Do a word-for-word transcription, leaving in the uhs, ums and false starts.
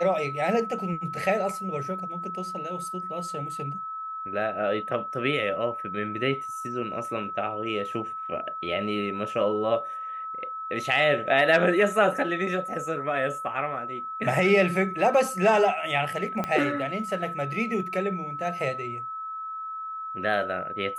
رايك يعني، هل انت كنت متخيل اصلا ان برشلونه كانت ممكن توصل لا وصلت له اصلا الموسم ده؟ لا، آه، طب طبيعي، اه في من بداية السيزون اصلا بتاعه، هي شوف يعني ما شاء الله. مش عارف انا يا اسطى، ما تخلينيش اتحصر بقى يا اسطى، حرام عليك. ما هي الفكره، لا بس لا لا يعني خليك محايد، يعني انسى انك مدريدي وتتكلم بمنتهى الحياديه. لا لا، هي